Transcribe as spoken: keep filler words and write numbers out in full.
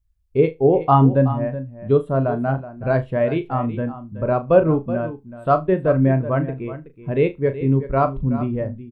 ਇਹ ਉਹ ਆਮਦਨ ਹੈ ਜੋ ਸਾਲਾਨਾ ਰਾਸ਼ਾਇਰੀ ਆਮਦਨ ਬਰਾਬਰ ਰੂਪ ਨਾਲ ਸਭ ਦੇ ਦਰਮਿਆਨ ਵੰਡ ਕੇ ਹਰੇਕ ਵਿਅਕਤੀ ਨੂੰ ਪ੍ਰਾਪਤ ਹੁੰਦੀ ਹੈ।